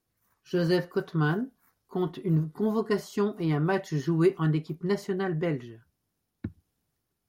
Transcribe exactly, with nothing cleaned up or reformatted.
Joseph Kottmann compte une convocation et un match joué en équipe nationale belge.